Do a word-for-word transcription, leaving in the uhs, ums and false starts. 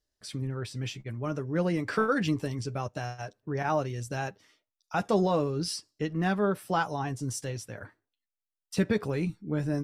from the University of Michigan. One of the really encouraging things about that reality is that at the lows, it never flatlines and stays there. Typically, within